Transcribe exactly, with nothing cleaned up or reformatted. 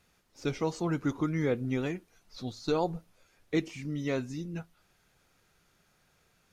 Ses chansons les plus connues et admirées sont Srb, Ejmiadzin,